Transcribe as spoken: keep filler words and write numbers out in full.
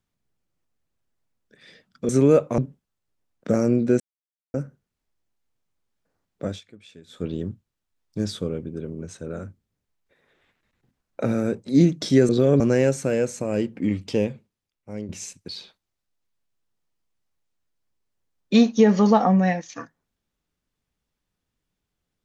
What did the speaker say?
Azılı ben de sana başka bir şey sorayım. Ne sorabilirim mesela? Ee, ilk yazı anayasaya sahip ülke hangisidir? İlk yazılı anayasa.